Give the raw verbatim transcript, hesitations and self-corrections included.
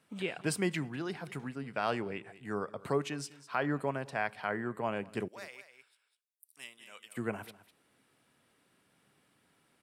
Yeah. This made you really have to really evaluate your approaches, how you're going to attack, how you're going to get away, and you know if you're going to have to